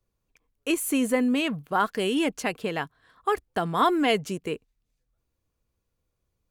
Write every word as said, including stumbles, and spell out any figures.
اس season میں واقعی اچھا کھیلا اور تمام میچ جیتے۔